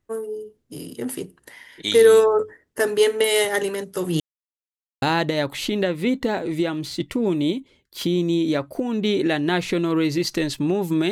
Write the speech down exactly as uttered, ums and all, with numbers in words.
y en fin. Pero también me alimento bien. Baada ya kushinda vita vya msituni chini ya kundi la National Resistance Movement